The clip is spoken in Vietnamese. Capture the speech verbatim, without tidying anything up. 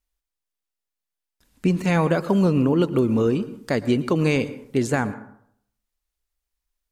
Pintel đã không ngừng nỗ lực đổi mới, cải tiến công nghệ để giảm